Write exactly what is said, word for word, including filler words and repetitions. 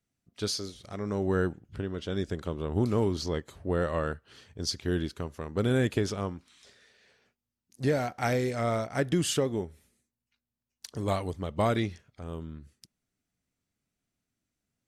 just as I don't know where pretty much anything comes from. Who knows, like, where our insecurities come from? But in any case, um, yeah, I uh, I do struggle a lot with my body. Um,